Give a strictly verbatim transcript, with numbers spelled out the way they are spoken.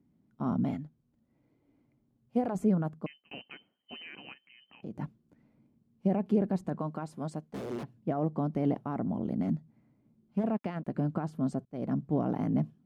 Aamen. Herra siunatko teitä. Herra kirkastakoon kasvonsa teille ja olkoon teille armollinen. Herra kääntäköön kasvonsa teidän puoleenne